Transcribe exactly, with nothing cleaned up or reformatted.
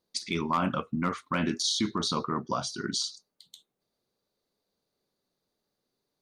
a line of Nerf-branded Super Soaker blasters.